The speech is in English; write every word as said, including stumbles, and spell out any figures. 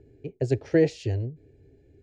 as a Christian